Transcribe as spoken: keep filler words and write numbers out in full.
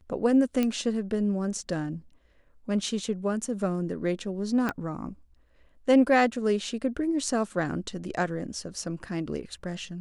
But when the thing should have been once done, when she should once have owned that Rachel was not wrong, then gradually she could bring herself round to the utterance of some kindly expression.